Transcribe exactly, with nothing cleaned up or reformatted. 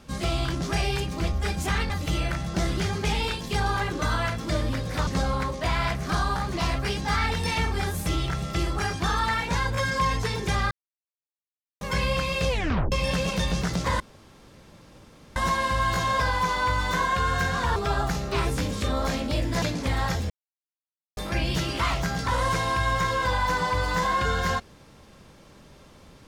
Think brave with the time of year. Will you make your mark? Will you come go back home? Everybody there will see you were part of the legend of free. Oh, as you join in the legend of free. Hey, oh.